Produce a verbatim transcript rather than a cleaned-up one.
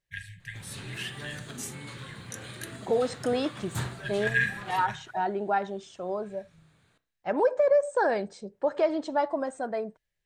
Com os cliques, tem a, a linguagem Xhosa. É muito interessante, porque a gente vai começando a entender